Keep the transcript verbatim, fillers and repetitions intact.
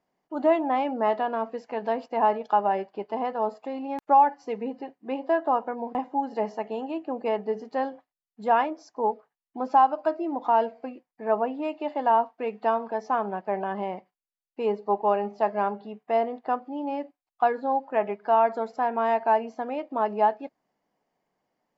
उधर नए मेटा नाफिज करदा इश्तिहारी कवायद के तहत ऑस्ट्रेलियन फ्रॉड से बेहतर बेहतर तौर पर महफूज रह सकेंगे, क्योंकि डिजिटल जायंट्स को मुसाबकती मुखालफी रवैये के खिलाफ ब्रेकडाउन का सामना करना है। फेसबुक और इंस्टाग्राम की पेरेंट कंपनी ने कर्जों, क्रेडिट कार्ड्स और सरमायाकारी समेत मालियाती